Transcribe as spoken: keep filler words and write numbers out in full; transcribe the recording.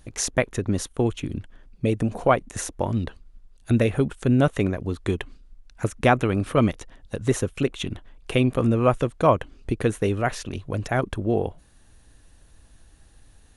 expected misfortune made them quite despond, and they hoped for nothing that was good, as gathering from it that this affliction came from the wrath of God, because they rashly went out to war.